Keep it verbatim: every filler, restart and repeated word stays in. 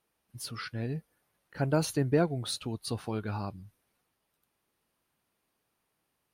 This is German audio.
Zu schnell kann das den Bergungstod zur Folge haben.